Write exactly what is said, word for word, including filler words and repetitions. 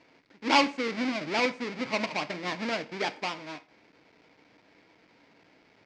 เล่าซีนให้หน่อยเล่าซีนที่เขามาขอแต่งงานให้หน่อยกูอยากฟังอ่ะ